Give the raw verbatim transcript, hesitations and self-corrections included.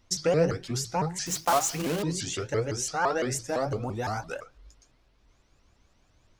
espera que os táxis passem antes de atravessar a estrada molhada.